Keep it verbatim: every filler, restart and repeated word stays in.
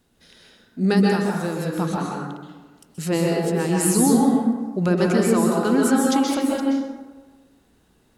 מתח ופחד. והאיזון הוא באמת לזהות, וגם לזהות שלפעמים